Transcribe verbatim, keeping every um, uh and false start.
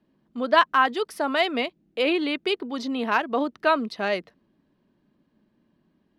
मुदा आजुक समयमे एहि लिपिक बुझनिहार बहुत कम छथि।